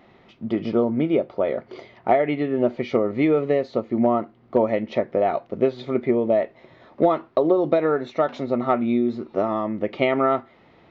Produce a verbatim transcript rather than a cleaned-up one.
digital media player. I already did an official review of this, so if you want, go ahead and check that out. But this is for the people that want a little better instructions on how to use um, the camera